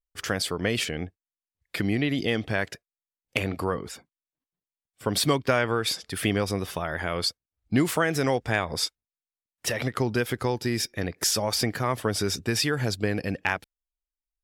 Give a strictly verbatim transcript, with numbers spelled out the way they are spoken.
transformation, community impact, and growth. From smoke divers to females in the firehouse, new friends and old pals, technical difficulties and exhausting conferences, this year has been an absolute